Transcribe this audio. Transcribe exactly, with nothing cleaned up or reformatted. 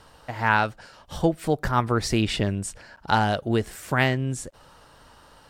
have hopeful conversations uh, with friends